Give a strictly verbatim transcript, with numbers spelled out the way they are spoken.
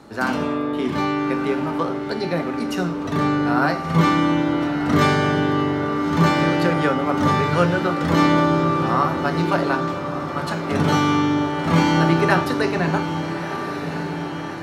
thời gian thì cái tiếng nó vỡ. Tất nhiên cái này còn ít chơi. Đấy. Nếu chơi nhiều nó còn ổn định hơn nữa thôi. Đó, và như vậy là nó chắc tiếng. Tại vì cái đàn trước đây cái này nó